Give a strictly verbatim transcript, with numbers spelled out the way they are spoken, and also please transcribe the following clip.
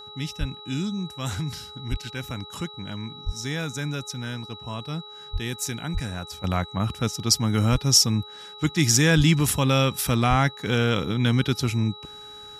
mich dann irgendwann mit Stefan Krücken, einem sehr sensationellen Reporter, der jetzt den Ankerherz Verlag macht, falls du das mal gehört hast, so ein wirklich sehr liebevoller Verlag äh, in der Mitte zwischen